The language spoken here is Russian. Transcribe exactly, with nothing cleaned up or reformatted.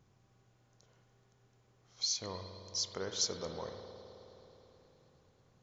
все спрячься домой